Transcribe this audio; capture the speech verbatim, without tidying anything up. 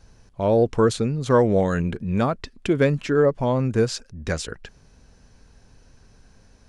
All persons are warned not to venture upon this desert.